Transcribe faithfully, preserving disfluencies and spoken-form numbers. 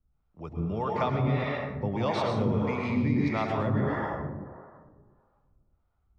with more coming in, but we also know that B T V is not for everyone.